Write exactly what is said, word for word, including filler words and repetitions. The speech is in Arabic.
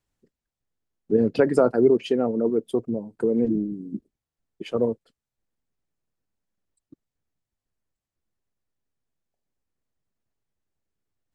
بنركز على تعبير وشنا ونبرة صوتنا وكمان الإشارات.